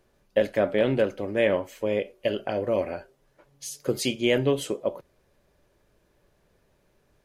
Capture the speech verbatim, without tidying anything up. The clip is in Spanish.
El campeón del torneo fue el Aurora, consiguiendo su octava victoria consecutiva.